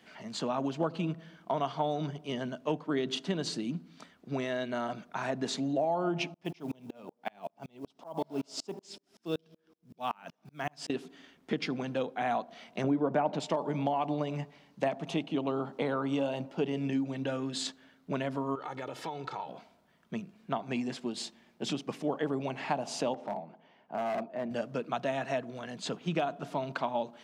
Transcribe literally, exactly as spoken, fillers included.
And so I was working on a home in Oak Ridge, Tennessee, when um, I had this large picture window out. I mean, it was probably six foot wide, massive picture window out. And we were about to start remodeling that particular area and put in new windows whenever I got a phone call. I mean, not me. This was this was before everyone had a cell phone. Um, and uh, but my dad had one, and so he got the phone call,